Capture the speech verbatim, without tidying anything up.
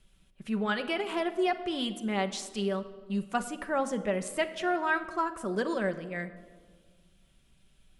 If you want to get ahead of the upbeats, Madge Steele, you fussy curls had better set your alarm clocks a little earlier.